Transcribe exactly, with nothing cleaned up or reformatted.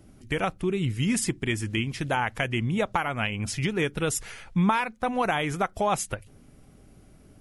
Literatura e vice-presidente da Academia Paranaense de Letras, Marta Moraes da Costa.